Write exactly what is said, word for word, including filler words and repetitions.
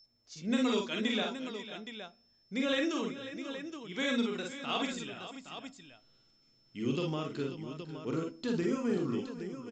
ചിഹ്നങ്ങളോ കണ്ടില്ല കണ്ടില്ല നിങ്ങൾ എന്തുകൊണ്ട് നിങ്ങൾ എന്തുകൊണ്ട് ഇവയൊന്നും ഇവിടെ സ്ഥാപിച്ചില്ല സ്ഥാപിച്ചില്ല യൂദന്മാർക്ക് ഒരൊറ്റ ദൈവമേ ഉള്ളൂ.